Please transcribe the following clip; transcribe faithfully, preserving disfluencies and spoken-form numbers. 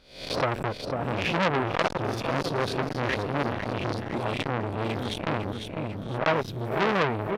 That is very